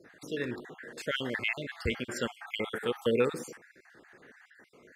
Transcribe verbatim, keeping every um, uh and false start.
interested in trying your hand at taking some photos?